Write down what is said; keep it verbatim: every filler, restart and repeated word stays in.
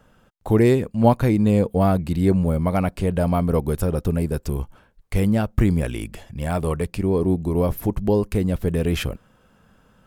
Kũrĩ mwaka-inĩ wa ngiri ĩmwe magana kenda ma mĩrongo ĩtandatũ na ithatũ, Kenya Premier League nĩ yathondekirwo rungu rwa Football Kenya Federation.